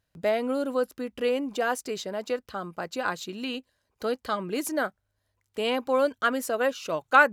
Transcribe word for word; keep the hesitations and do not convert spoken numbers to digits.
बेंगळूर वचपी ट्रेन ज्या स्टेशनाचेर थांबपाची आशिल्ली थंय थांबलीच ना तें पळोवन आमी सगळे शॉकाद.